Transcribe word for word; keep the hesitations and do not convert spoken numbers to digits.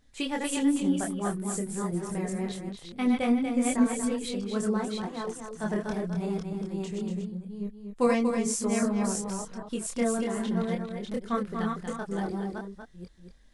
She had seen him but once since Sunny's marriage, and then his salvation was like that of a dead man in a dream. For in his sore heart he still imagined the confidant of love.